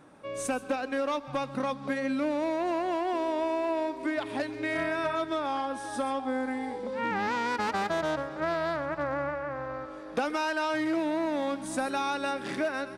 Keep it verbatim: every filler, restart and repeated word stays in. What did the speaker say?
صدقني ربك رب قلوب بيحن يا مع الصابرين، دمع العيون سال على خد